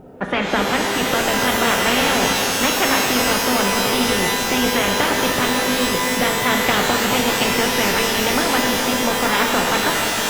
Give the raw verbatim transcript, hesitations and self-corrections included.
แสนสามพันกีบต่อหนึ่งพันบาทแล้วในขณะที่ต่อส่วนที่สี่แสนเก้าสิบพันกีบดังทางกล่าวต้นให้ในแก่งเจอแสรีในเมื่อวันที่สิบมกราคมสองพัน